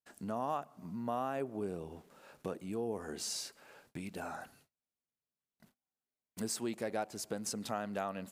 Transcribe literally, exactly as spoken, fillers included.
Not my will, but yours be done. This week I got to spend some time down in